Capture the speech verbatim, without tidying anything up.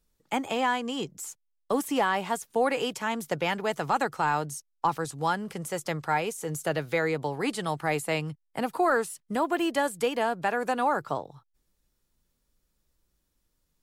and A I needs. O C I has four to eight times the bandwidth of other clouds, offers one consistent price instead of variable regional pricing, and of course, nobody does data better than Oracle.